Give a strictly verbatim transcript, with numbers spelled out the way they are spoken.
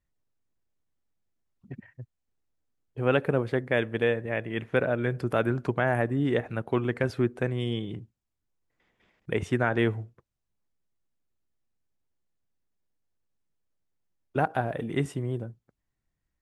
يا بالك انا بشجع الميلان، يعني الفرقه اللي انتوا تعادلتوا معاها دي احنا كل كاس والتاني دايسين عليهم. لا، الاي سي ميلان.